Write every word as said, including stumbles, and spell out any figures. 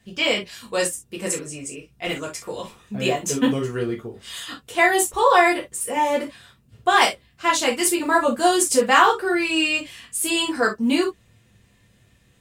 he did was because it was easy and it looked cool. The I, end. It looked really cool. Karis Pollard said, but hashtag This Week in Marvel goes to Valkyrie, seeing her new